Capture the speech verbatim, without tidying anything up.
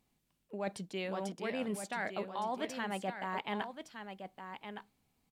what to do, what to do, where to even start. Oh, all the time I get that, and all the time I get that, and